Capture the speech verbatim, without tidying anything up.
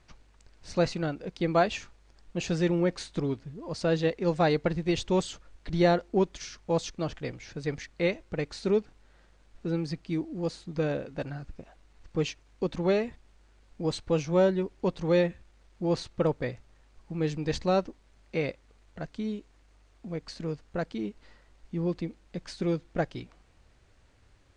Selecionando aqui em baixo, vamos fazer um extrude, ou seja, ele vai a partir deste osso criar outros ossos que nós queremos. Fazemos E para extrude, fazemos aqui o osso da, da nádega, depois outro E, o osso para o joelho, outro E, o osso para o pé. O mesmo deste lado, E para aqui, o extrude para aqui e o último extrude para aqui.